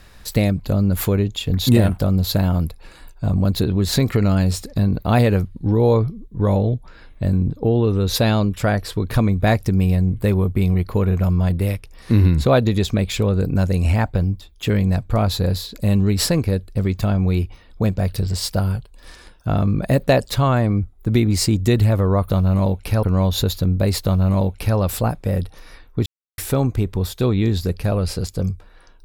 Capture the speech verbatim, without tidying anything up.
stamped on the footage and stamped yeah. on the sound. Um, once it was synchronized, and I had a raw roll, and all of the sound tracks were coming back to me, and they were being recorded on my deck. Mm-hmm. So I had to just make sure that nothing happened during that process and resync it every time we went back to the start. Um, at that time, the B B C did have a rock on an old Keller roll system based on an old Keller flatbed, which film people still use the Keller system.